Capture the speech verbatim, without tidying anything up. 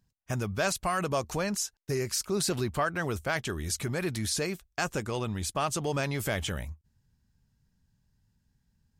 And the best part about Quince, they exclusively partner with factories committed to safe, ethical, and responsible manufacturing.